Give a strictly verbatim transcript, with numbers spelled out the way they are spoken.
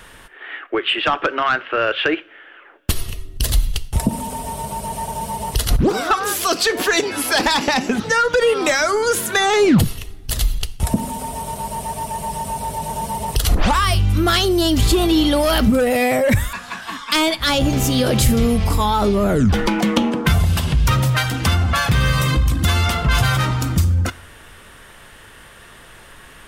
which is up at nine thirty. I'm such a princess! Nobody knows me! Hi, my name's Jenny Lauber, and I can see your true color.